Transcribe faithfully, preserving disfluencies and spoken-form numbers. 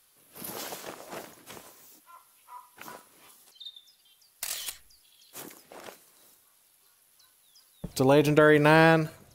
To Legendary nine.